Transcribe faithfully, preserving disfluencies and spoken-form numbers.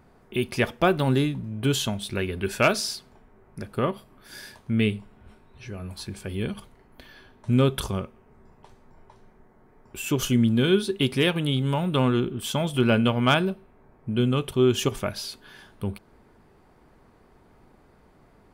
éclaire pas dans les deux sens. Là, il y a deux faces, d'accord? Mais, je vais relancer le Fire. Notre source lumineuse éclaire uniquement dans le sens de la normale de notre surface. Donc,